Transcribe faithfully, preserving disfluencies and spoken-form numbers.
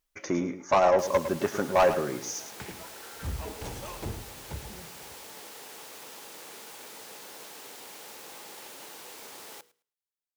files of the different libraries.